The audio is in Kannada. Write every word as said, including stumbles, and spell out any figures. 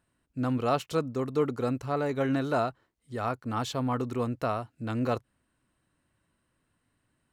ನಮ್ ರಾಷ್ಟ್ರದ್ ದೊಡ್ದೊಡ್ ಗ್ರಂಥಾಲಯಗಳ್ನೆಲ್ಲ ಯಾಕ್ ನಾಶ ಮಾಡುದ್ರು ಅಂತ ನಂಗರ್ಥಾಗ್ತಿಲ್ಲ.